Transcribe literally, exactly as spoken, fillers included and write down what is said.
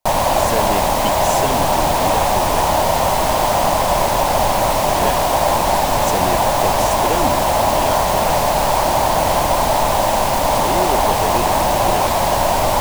să ne fixăm gândirea pe drept, să ne păstrăm gândirea pe drept. E o hotărâre